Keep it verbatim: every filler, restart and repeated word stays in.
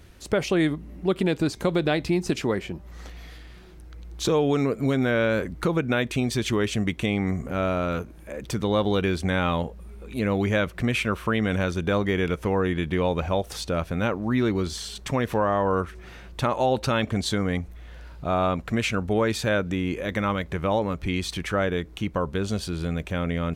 especially looking at this COVID nineteen situation? So when when the COVID nineteen situation became uh, to the level it is now, you know, we have Commissioner Freeman has a delegated authority to do all the health stuff, and that really was twenty-four hour, t- all time consuming. Um, Commissioner Boyce had the economic development piece to try to keep our businesses in the county on